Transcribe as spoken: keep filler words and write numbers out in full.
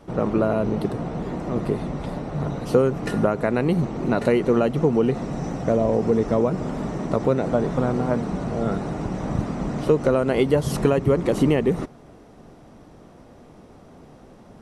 pelan-pelan gitu. Okey. So sebelah kanan ni nak tarik terus laju pun boleh, kalau boleh kawan, ataupun nak tarik perlahan-lahan. Ha. So kalau nak adjust kelajuan kat sini ada.